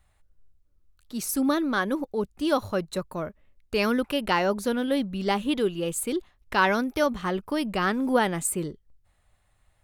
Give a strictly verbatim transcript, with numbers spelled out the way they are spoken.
কিছুমান মানুহ অতি অসহ্যকৰ। তেওঁলোকে গায়কজনলৈ বিলাহী দলিয়াইছিল কাৰণ তেওঁ ভালকৈ গান গোৱা নাছিল।